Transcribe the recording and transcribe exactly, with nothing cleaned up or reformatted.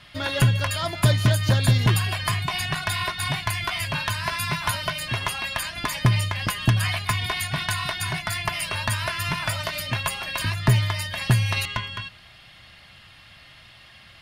मैं इनका काम कैसे चली